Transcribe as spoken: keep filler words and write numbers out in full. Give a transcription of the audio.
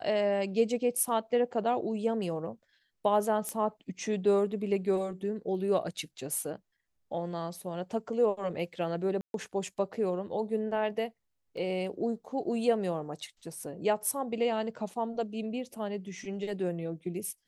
e, gece geç saatlere kadar uyuyamıyorum. Bazen saat üçü dördü bile gördüğüm oluyor açıkçası. Ondan sonra takılıyorum ekrana, böyle boş boş bakıyorum. O günlerde e, uyku uyuyamıyorum açıkçası. Yatsam bile yani kafamda bin bir tane düşünce dönüyor Güliz.